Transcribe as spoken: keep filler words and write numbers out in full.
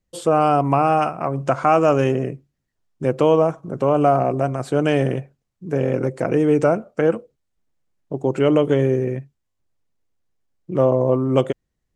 cosa más aventajada de, de todas, de todas la- las naciones de- del Caribe y tal, pero ocurrió lo que, lo, lo que